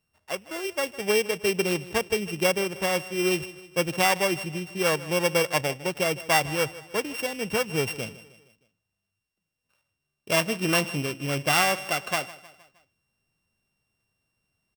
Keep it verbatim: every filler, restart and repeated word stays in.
I really like the way that they've been able to put things together the past few weeks. For the Cowboys, you do see a little bit of a lookout spot here. Where do you stand in terms of this game? Yeah, I think you mentioned it. You know, Dallas got caught